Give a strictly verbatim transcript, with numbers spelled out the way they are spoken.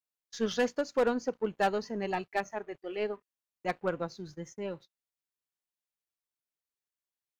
Sus restos fueron sepultados en el Alcázar de Toledo, de acuerdo a sus deseos.